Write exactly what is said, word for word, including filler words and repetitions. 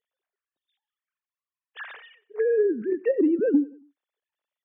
تقريبا